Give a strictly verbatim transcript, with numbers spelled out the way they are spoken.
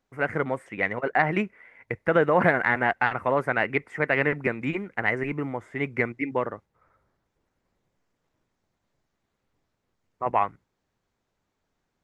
في الاخر المصري. يعني هو الاهلي ابتدى يدور، انا انا انا خلاص انا جبت شويه اجانب جامدين، انا عايز اجيب المصريين الجامدين بره. طبعا.